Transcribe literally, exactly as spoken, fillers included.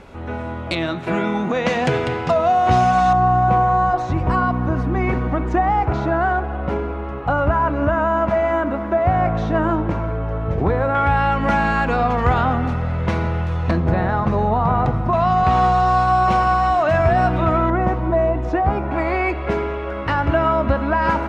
And through it all, she offers me protection, a lot of love and affection, whether I'm right or wrong. And down the waterfall, wherever it may take me, I know that life